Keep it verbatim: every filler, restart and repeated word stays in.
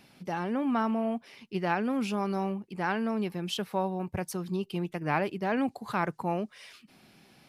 idealną mamą, idealną żoną, idealną, nie wiem, szefową, pracownikiem i tak dalej, idealną kucharką.